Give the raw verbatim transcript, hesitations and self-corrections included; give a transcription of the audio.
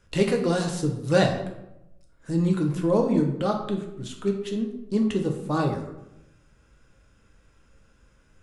Take a glass of that, then you can throw your doctor's prescription into the fire.